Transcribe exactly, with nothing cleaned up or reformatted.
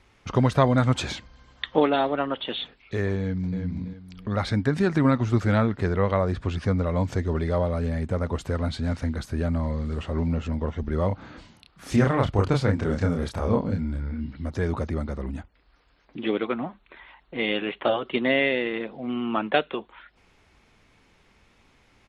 ¿Cómo está? Buenas noches. Hola, buenas noches. Eh, la sentencia del Tribunal Constitucional que deroga la disposición de la LOMCE que obligaba a la Generalitat a costear la enseñanza en castellano de los alumnos en un colegio privado cierra las puertas a la intervención del Estado en, en materia educativa en Cataluña. Yo creo que no. El Estado tiene un mandato